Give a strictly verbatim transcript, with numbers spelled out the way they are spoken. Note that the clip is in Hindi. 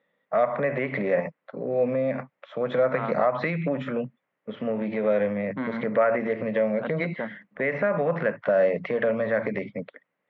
आपने देख लिया है, तो मैं सोच रहा था कि हाँ। आपसे ही पूछ लूँ, उस मूवी के बारे में, उसके हुँ। बाद ही देखने जाऊँगा क्योंकि अच्छा, अच्छा। पैसा बहुत लगता है थिएटर में जाके देखने के लिए।